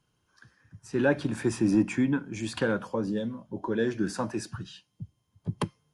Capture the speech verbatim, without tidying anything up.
C'est là qu'il fait ses études jusqu'à la troisième, au collège de Saint-Esprit.